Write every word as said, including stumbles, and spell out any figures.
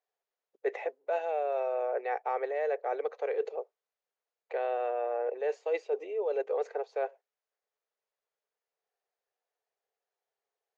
بتحبها يعني اعملها لك اعلمك طريقتها ك اللي هي الصيصه دي، ولا تبقى ماسكه نفسها؟